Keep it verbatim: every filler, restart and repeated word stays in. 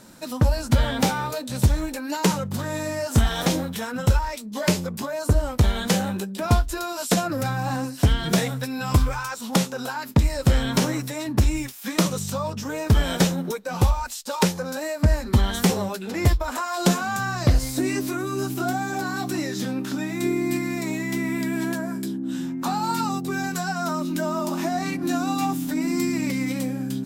It's what is done, knowledge is food and not a prison. Kinda like break the prison, turn the door to the sunrise. Make the numb rise with the life given. Breathe in deep, feel the soul driven. With the heart start the living. March forward, leave behind lies. See through the third eye vision clear. Open up, no hate, no